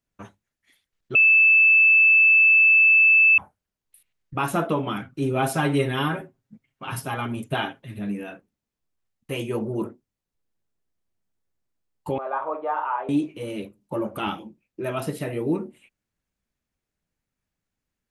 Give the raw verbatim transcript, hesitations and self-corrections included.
Vas a tomar y vas a llenar hasta la mitad, en realidad, de yogur, con el ajo ya ahí eh, colocado. Le vas a echar yogur